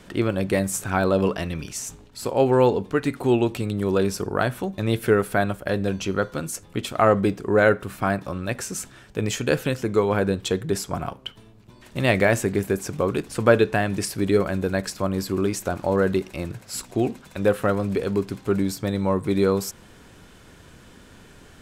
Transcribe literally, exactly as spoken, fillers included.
even against high level enemies. So overall a pretty cool looking new laser rifle, and if you're a fan of energy weapons, which are a bit rare to find on Nexus, then you should definitely go ahead and check this one out. And yeah guys, I guess that's about it. So by the time this video and the next one is released, I'm already in school and therefore I won't be able to produce many more videos.